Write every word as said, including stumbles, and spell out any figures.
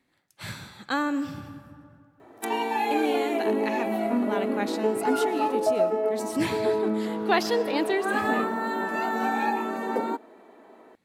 Um, in the end, I have a lot of questions. I'm sure you do too. There's questions, answers?